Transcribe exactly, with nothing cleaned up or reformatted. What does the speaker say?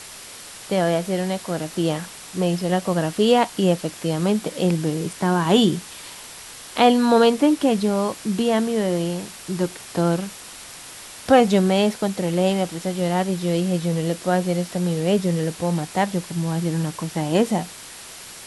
Te voy a hacer una ecografía. Me hizo la ecografía y efectivamente el bebé estaba ahí. El momento en que yo vi a mi bebé, doctor, pues yo me descontrolé y me puse a llorar y yo dije, yo no le puedo hacer esto a mi bebé, yo no lo puedo matar, yo cómo voy a hacer una cosa de esa.